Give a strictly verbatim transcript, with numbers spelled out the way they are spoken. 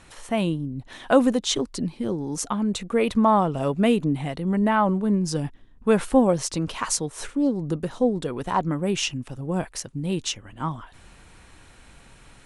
Thane, over the Chiltern Hills, on to Great Marlow, Maidenhead, and renowned Windsor, where forest and castle thrilled the beholder with admiration for the works of nature and art.